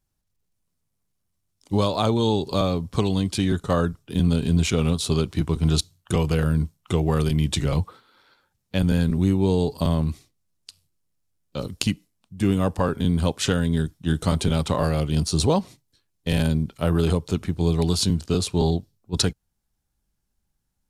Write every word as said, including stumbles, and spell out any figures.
Well, I will uh, put a link to your card in the in the show notes so that people can just go there and go where they need to go. And then we will um, uh, keep doing our part in help sharing your, your content out to our audience as well. And I really hope that people that are listening to this will, will take